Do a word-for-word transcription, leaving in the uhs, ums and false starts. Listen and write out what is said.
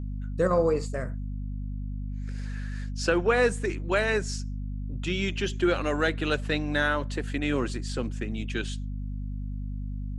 They're always there. So where's the, where's, do you just do it on a regular thing now, Tiffany, or is it something you just